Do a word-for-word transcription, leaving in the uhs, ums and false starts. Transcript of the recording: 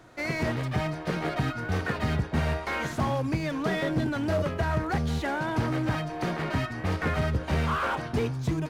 He saw me and ran in another direction. I'll teach you to